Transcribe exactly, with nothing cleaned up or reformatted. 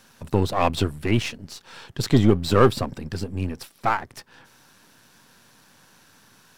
of those observations. Just because you observe something doesn't mean it's fact.